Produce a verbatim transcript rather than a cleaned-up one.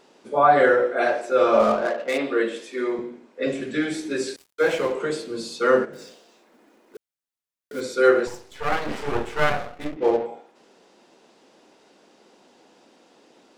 choir at, uh, at Cambridge to introduce this special Christmas service. Christmas service trying to attract people